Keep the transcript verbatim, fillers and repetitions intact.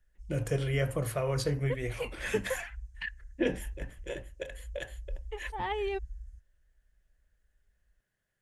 No te rías, por favor, soy muy viejo. Ay,